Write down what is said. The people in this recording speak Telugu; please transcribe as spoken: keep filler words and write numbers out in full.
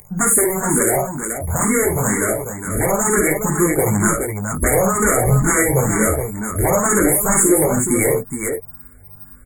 శరీరంగా భవ్యమైన బలమైన వ్యక్తిత్వం కలిగిన బలమైన అభిప్రాయం కలిగిన బలమైన విశ్వాసుల వ్యక్తియే